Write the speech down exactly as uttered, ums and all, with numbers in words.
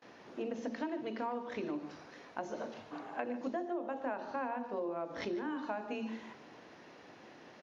היא מסקרנת מכמה בחינות. אז הנקודת המבט האחת, או הבחינה האחת היא,